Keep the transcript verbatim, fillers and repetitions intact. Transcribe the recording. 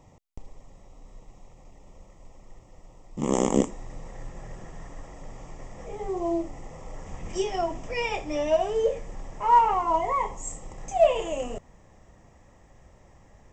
Ew. Ew, Brittany. Oh, that stinks.